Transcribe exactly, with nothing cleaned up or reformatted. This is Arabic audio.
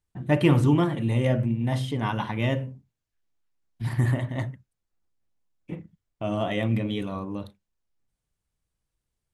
فاكر منظومة اللي هي بننشن على حاجات. اه، ايام جميلة والله.